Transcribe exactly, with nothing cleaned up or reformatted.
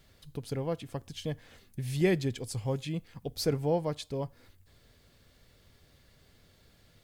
to obserwować i faktycznie wiedzieć, o co chodzi, obserwować to,